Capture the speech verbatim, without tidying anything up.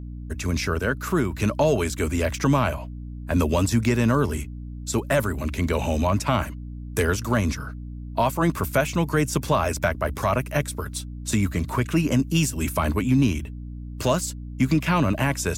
to ensure their crew can always go the extra mile, and the ones who get in early so everyone can go home on time. There's Grainger, offering professional-grade supplies backed by product experts so you can quickly and easily find what you need. Plus, you can count on access